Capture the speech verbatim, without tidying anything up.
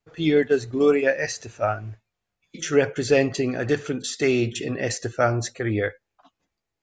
appeared as Gloria Estefan, each representing a different stage in Estefan's career.